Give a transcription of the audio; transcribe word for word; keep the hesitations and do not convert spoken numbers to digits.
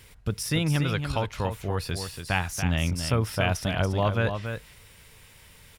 But seeing but him seeing as a him cultural, as a cultural force is fascinating, fascinating so fascinating. So fascinating. I love I it. Love it.